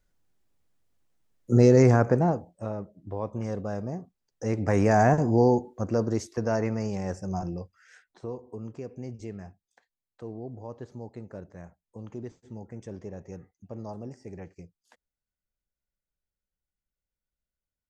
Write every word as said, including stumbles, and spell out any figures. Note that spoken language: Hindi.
मेरे यहाँ पे ना अ, बहुत नियर बाय में एक भैया है, वो मतलब रिश्तेदारी में ही है ऐसे मान लो। तो उनकी अपनी जिम है। तो वो बहुत स्मोकिंग करते हैं। उनकी भी स्मोकिंग चलती रहती है, पर नॉर्मली सिगरेट की।